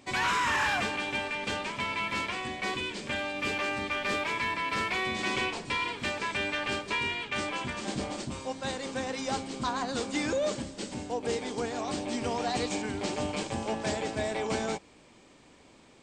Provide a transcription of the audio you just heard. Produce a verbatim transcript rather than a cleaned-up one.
Oh, Betty, Betty, I love you. Oh, baby, well, you know that it's true.